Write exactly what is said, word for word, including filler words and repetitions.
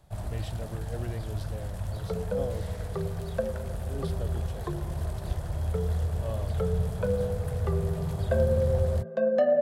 Information number, everything was there. I was like, oh, okay. Just double check. Um,